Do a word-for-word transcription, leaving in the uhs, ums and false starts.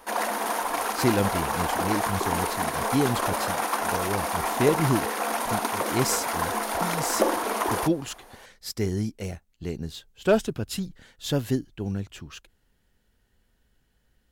Selvom det nationalkonservative regeringsparti lover retfærdighed, P I S eller PiS på polsk, stadig er landets største parti, så ved Donald Tusk,